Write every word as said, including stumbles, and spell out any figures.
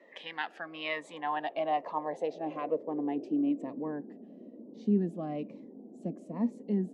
came up for me is, you know, in a, in a conversation I had with one of my teammates at work, she was like, success is